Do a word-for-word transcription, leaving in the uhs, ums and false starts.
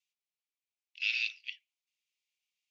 Ah oui.